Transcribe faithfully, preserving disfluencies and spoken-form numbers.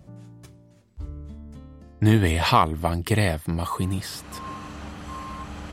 Nu är halvan grävmaskinist.